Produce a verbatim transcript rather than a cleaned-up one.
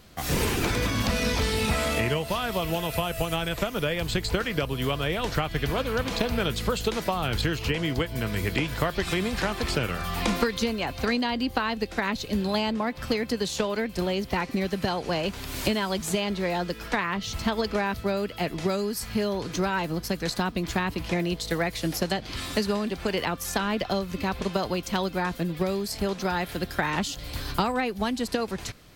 eight oh five on one oh five point nine F M at A M six thirty W M A L. Traffic and weather every ten minutes. First in the fives. Here's Jamie Whitten in the Hadid Carpet Cleaning Traffic Center. Virginia, three ninety-five, the crash in Landmark, clear to the shoulder. Delays back near the Beltway. In Alexandria, the crash, Telegraph Road at Rose Hill Drive. It looks like they're stopping traffic here in each direction. So that is going to put it outside of the Capitol Beltway, Telegraph and Rose Hill Drive for the crash. All right, one just over two.